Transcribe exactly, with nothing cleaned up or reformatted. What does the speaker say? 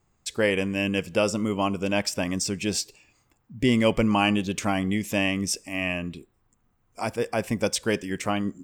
it's great. And then if it doesn't, move on to the next thing. And so just being open-minded to trying new things. And I, th- I think that's great that you're trying